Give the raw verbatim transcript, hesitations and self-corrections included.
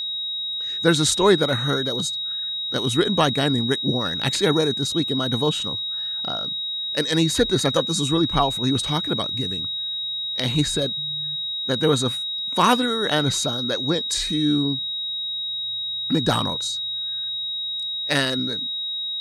There's a story that I heard that was that was written by a guy named Rick Warren. Actually, I read it this week in my devotional. Uh, and, and he said this. I thought this was really powerful. He was talking about giving. And he said that there was a father and a son that went to McDonald's. And